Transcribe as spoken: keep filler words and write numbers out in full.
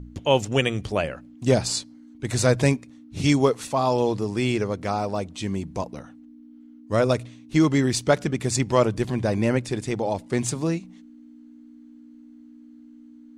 of winning player. Yes, because I think he would follow the lead of a guy like Jimmy Butler, right? Like, he would be respected because he brought a different dynamic to the table offensively.